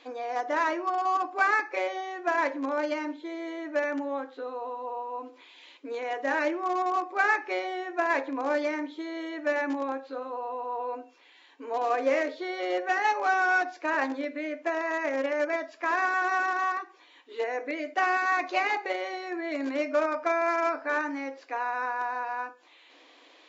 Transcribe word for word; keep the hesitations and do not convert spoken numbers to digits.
Nie daj opłakiwać mojem siwym ocom. Nie daj opłakiwać mojem siwym ocom. Moje siwe łocka niby perełeczka, żeby takie były mego kochanecka.